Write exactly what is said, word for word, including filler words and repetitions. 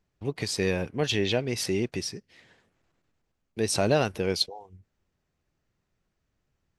J'avoue que c'est, euh, moi j'ai jamais essayé P C, mais ça a l'air intéressant.